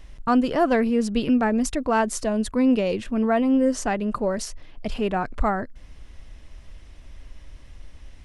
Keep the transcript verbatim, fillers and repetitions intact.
On the other, he was beaten by Mister Gladstone's Greengage when running the deciding course at Haydock Park.